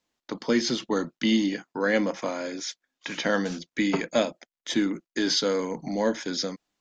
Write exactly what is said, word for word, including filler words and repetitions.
The places where "B" ramifies determines "B" up to isomorphism.